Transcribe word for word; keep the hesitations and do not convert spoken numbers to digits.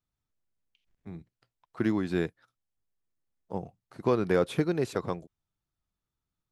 음. 그리고 이제 어 그거는 내가 최근에 시작한 거.